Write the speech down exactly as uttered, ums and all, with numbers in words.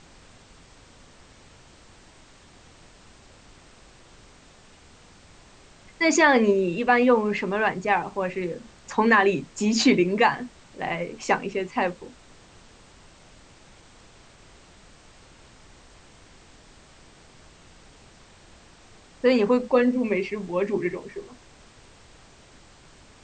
那像你一般用什么软件，或者是从哪里汲取灵感来想一些菜谱？所以你会关注美食博主这种是吗？